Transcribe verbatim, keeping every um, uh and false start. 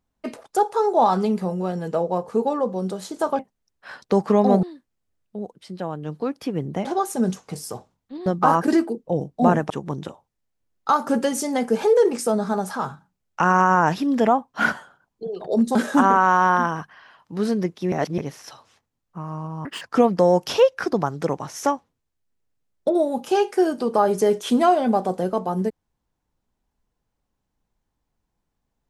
복잡한 거 아닌 경우에는 너가 그걸로 먼저 시작을 너 그러면, 어, 어, 진짜 완전 꿀팁인데? 해봤으면 좋겠어. 너 아, 막, 그리고 어, 어. 말해봐, 먼저. 아, 그 대신에 그 핸드 믹서는 하나 사. 아, 힘들어? 응, 엄청. 아, 무슨 느낌인지 알겠어. 아, 그럼 너 케이크도 만들어 봤어? 어, 케이크도 나 이제 기념일마다 내가 만들